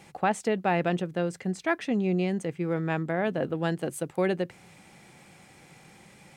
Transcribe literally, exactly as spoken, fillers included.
requested by a bunch of those construction unions, if you remember, the, the ones that supported the